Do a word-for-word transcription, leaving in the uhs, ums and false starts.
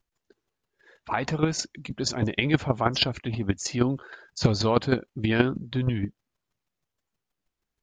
Weiteres gibt es eine enge verwandtschaftliche Beziehung zur Sorte Vien de Nuits.